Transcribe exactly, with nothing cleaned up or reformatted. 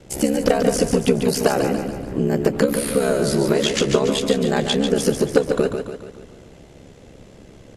Истина трябва да се противопоставя на такъв зловещ, чудовищен начин да се потъпкват